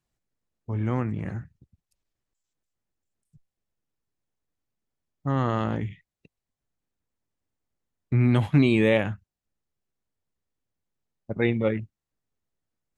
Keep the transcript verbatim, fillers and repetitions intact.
Polonia. Ay, no, ni idea. Me rindo ahí.